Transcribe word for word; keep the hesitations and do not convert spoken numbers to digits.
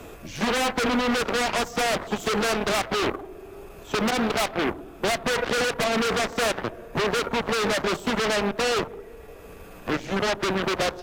Jurons que nous nous mettrons ensemble sous ce même drapeau, ce même drapeau, drapeau créé par nos ancêtres pour recouvrer notre souveraineté, et jurons que nous débattrons